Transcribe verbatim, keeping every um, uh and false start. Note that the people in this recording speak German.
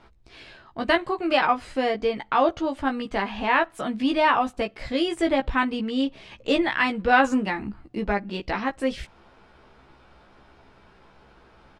Und dann gucken wir auf den Autovermieter Hertz und wie der aus der Krise der Pandemie in einen Börsengang übergeht. Da hat sich